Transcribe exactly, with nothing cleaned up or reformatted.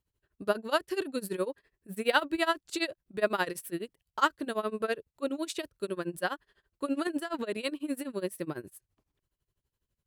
بھگواتھر گُزریٛوو ضِیابِیات چہِ بٮ۪مارِ سۭتۍ اکھ نومبر کُنوُہ شیتھ کُنونزاہ، کُنونزاہ ؤرۍ یَن ہٕنٛزِ وٲنٛسہِ منٛز۔